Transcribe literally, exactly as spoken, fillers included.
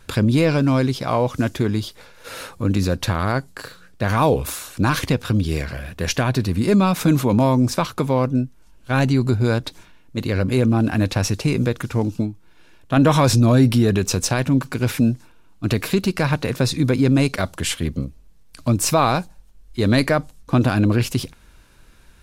Premiere neulich auch natürlich. Und dieser Tag darauf, nach der Premiere, der startete wie immer, fünf Uhr morgens wach geworden, Radio gehört, mit ihrem Ehemann eine Tasse Tee im Bett getrunken, dann doch aus Neugierde zur Zeitung gegriffen und der Kritiker hatte etwas über ihr Make-up geschrieben. Und zwar, ihr Make-up konnte einem richtig